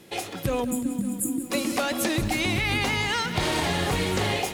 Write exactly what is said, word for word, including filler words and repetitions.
Don't think but to give.